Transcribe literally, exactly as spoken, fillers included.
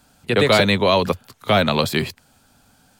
ja joka tiiäksä, ei niinku auta kainalossa yhtään.